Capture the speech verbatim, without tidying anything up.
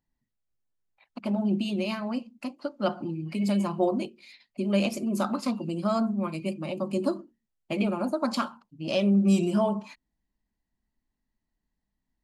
Cái mô hình pê and lờ ấy, cách thức lập ừ, kinh doanh giá vốn ấy, thì lúc đấy em sẽ nhìn rõ bức tranh của mình hơn ngoài cái việc mà em có kiến thức. Cái điều đó rất, rất quan trọng vì em nhìn thì thôi,